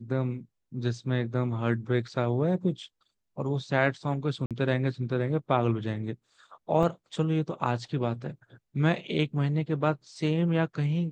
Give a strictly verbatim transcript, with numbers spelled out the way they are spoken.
एकदम, जिसमें एकदम हार्ट ब्रेक सा हुआ है कुछ, और वो सैड सॉन्ग को सुनते रहेंगे सुनते रहेंगे, पागल हो जाएंगे। और चलो ये तो आज की बात है, मैं एक महीने के बाद सेम या कहीं